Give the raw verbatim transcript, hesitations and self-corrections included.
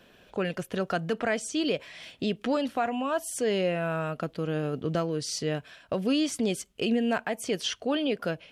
Школьника Стрелка допросили, и по информации, которую удалось выяснить, именно отец школьника